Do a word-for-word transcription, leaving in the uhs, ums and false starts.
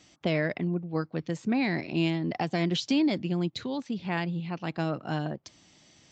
there and would work with this mayor. And as I understand it, the only tools he had, he had like a, a